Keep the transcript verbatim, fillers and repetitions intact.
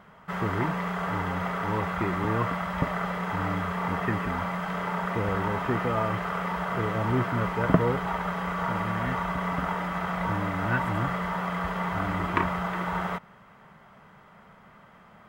Sorry, uh, lost gate rail and retention. So we're going to take off, so I'm loosening up that bolt and that one.